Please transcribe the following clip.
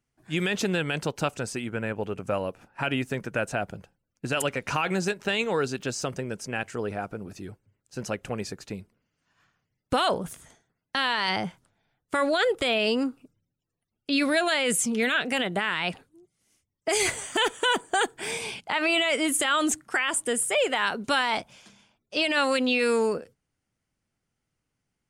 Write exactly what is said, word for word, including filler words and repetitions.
You mentioned the mental toughness that you've been able to develop. How do you think that that's happened? Is that like a cognizant thing, or is it just something that's naturally happened with you since like twenty sixteen? Both. Uh, for one thing, you realize you're not going to die. I mean, it sounds crass to say that, but, you know, when you